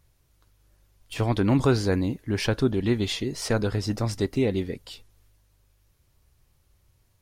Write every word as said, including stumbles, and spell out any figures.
Durant de nombreuses années, le château de l'évêché sert de résidence d'été à l'évêque.